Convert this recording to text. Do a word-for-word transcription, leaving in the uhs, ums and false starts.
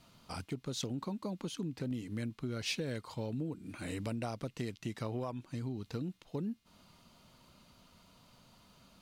จุดประสงค์ของกองประชุมเทนี้แม่นเพื่อแชร์ข้อมูลให้บรรดาประเทศที่เข้าร่วมให้รู้ถึงผล